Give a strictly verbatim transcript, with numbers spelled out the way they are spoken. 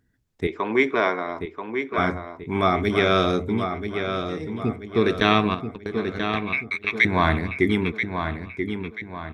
thì không biết là, là thì không biết là, mà là thì không mà biết bây là giờ tự nhiên mà bây giờ mà bây tôi là giờ cha mà tôi là cha mà bên ngoài nữa kiểu như mình bên ngoài nữa kiểu như mình bên ngoài